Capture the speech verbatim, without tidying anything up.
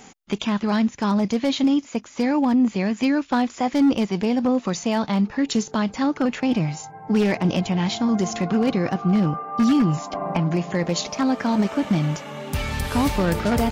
The Catharine Scala Division eight six zero one zero zero five seven is available for sale and purchase by Telco Traders. We are an international distributor of new, used, and refurbished telecom equipment. Call for a quote at